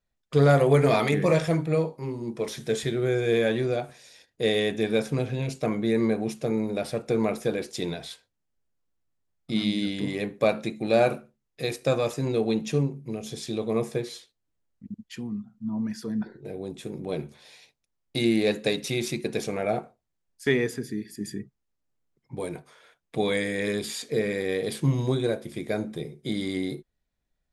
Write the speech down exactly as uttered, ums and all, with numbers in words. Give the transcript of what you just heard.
Claro, bueno, a mí, por Que, ejemplo, mm, por si te sirve de ayuda, eh, desde hace unos años también me gustan las artes marciales chinas. ah, mira tú, Y en particular he estado haciendo Wing Chun, no sé si lo conoces, Chun, no me suena. el Wing Chun, bueno. Y el Tai Chi sí que te sonará. Sí, ese sí, sí, sí. Bueno, pues eh, es muy gratificante.